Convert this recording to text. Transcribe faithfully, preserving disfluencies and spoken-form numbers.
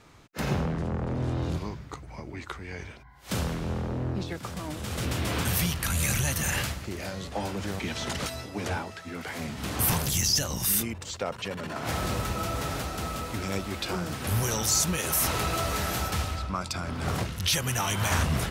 Look what we created. He's your clone. Wie kan je redden? He has all of your gifts without your pain. Fuck jezelf. You need to stop Gemini. You had your time. Will Smith. It's my time now. Gemini Man.